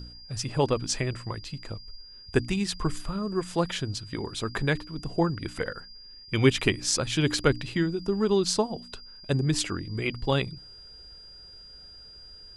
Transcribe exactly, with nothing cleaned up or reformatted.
as he held up his hand for my teacup, that these profound reflections of yours are connected with the Hornby affair, in which case I should expect to hear that the riddle is solved and the mystery made plain.